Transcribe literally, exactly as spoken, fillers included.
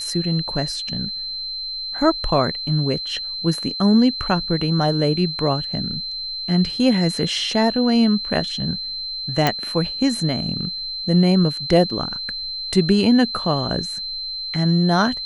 suit in question, her part in which was the only property my lady brought him, and he has a shadowy impression that for his name, the name of Dedlock, to be in a cause, and not